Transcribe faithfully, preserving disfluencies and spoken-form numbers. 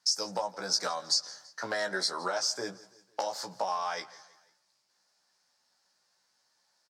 still bumping his gums. Commander's arrested, off a bye.